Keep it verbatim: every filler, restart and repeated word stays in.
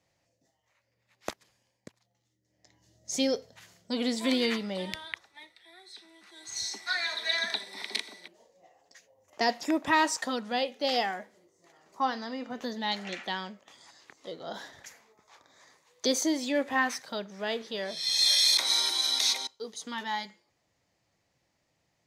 See, look at this video you made. That's your passcode right there. Hold on, let me put this magnet down. There you go. This is your passcode right here. Oops, my bad.